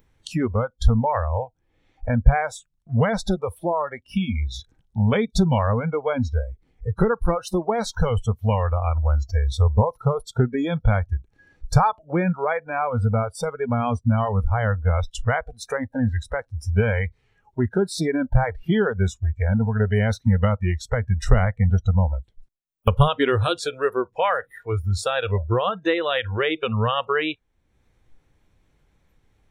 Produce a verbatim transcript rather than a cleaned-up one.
Cuba tomorrow and pass west of the Florida Keys late tomorrow into Wednesday. It could approach the west coast of Florida on Wednesday, so both coasts could be impacted. Top wind right now is about seventy miles an hour with higher gusts. Rapid strengthening is expected today. We could see an impact here this weekend, and we're going to be asking about the expected track in just a moment. The popular Hudson River Park was the site of a broad daylight rape and robbery.